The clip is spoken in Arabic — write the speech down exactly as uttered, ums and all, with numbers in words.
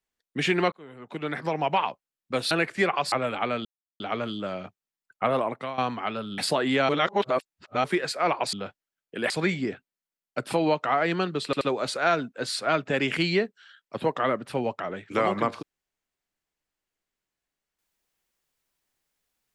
مش إني ما كنا نحضر مع بعض، بس أنا كثير عص على ال على ال على ال على الأرقام، على الإحصائيات، في أسئلة عص الإحصائية أتفوق على أيمن، بس لو أسئلة أسئلة تاريخية أتوقع لا بتفوق عليه. لا ما